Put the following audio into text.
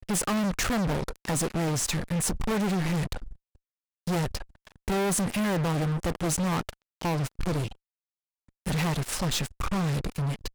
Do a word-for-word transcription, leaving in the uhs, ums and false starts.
His arm trembled as it raised her and supported her head. Yet there was an air about him that was not all of pity. It had a flush of pride in it.